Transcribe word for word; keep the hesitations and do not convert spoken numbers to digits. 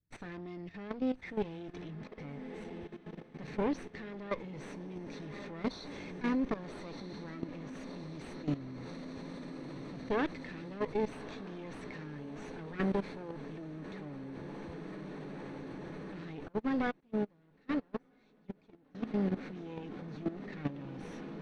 Simon Hurley Create ink pads. The first color is Minty Fresh and the second one is Bee Sting. The third color is Clear Skies, a wonderful blue tone. By overlapping the colors, you can even create new colors.